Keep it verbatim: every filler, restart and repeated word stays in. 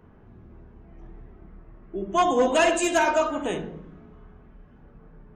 उपभोगायची जागा कुठे?